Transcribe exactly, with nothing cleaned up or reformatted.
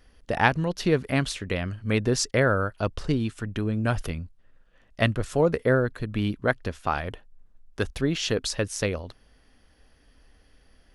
The Admiralty of Amsterdam made this error a plea for doing nothing, and before the error could be rectified, the three ships had sailed.